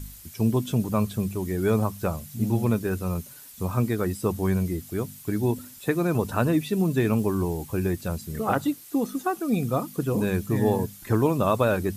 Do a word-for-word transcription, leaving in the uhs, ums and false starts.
중도층, 무당층 쪽의 외연 확장 이 음. 부분에 대해서는 좀 한계가 있어 보이는 게 있고요. 그리고 최근에 뭐 자녀 입시 문제 이런 걸로 걸려 있지 않습니까? 아직도 수사 중인가? 그죠? 네, 그거 네. 결론은 나와봐야 알겠지만